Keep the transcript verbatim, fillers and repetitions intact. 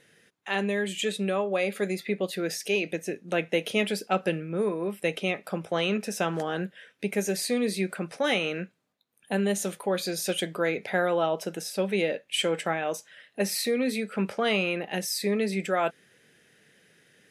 And there's just no way for these people to escape. It's like they can't just up and move. They can't complain to someone, because as soon as you complain, and this, of course, is such a great parallel to the Soviet show trials, as soon as you complain, as soon as you draw